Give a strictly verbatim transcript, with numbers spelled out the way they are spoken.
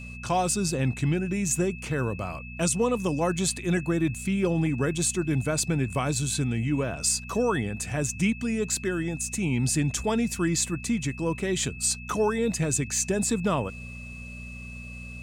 causes, and communities they care about. As one of the largest integrated fee-only registered investment advisors in the U S, Corient has deeply experienced teams in twenty-three strategic locations. Corient has extensive knowledge